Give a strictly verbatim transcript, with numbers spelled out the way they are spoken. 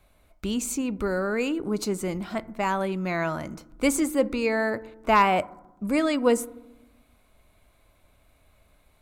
B C Brewery, which is in Hunt Valley, Maryland. This is the beer that really was